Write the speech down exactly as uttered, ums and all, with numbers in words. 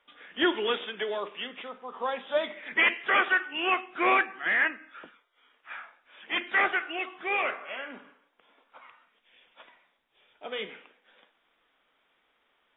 You've listened to our future, for Christ's sake. It doesn't look good, man. It doesn't look good, man. I mean,